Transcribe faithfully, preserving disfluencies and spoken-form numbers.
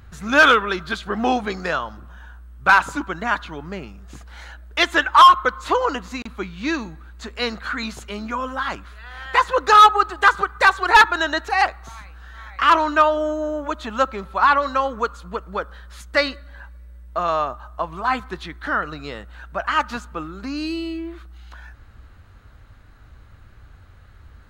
It's literally just removing them by supernatural means. It's an opportunity for you to increase in your life. That's what God would do. That's what that's what happened in the text. I don't know what you're looking for. I don't know what's what what state uh, of life that you're currently in. But I just believe